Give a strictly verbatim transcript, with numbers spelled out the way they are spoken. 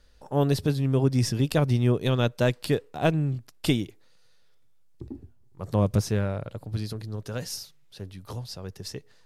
En espèce de numéro dix, Ricardinho. Et en attaque, Ankeye. Maintenant, on va passer à la composition qui nous intéresse, celle du grand Servette F C.